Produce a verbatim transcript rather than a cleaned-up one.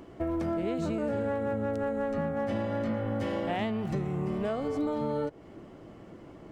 is you, and who knows more?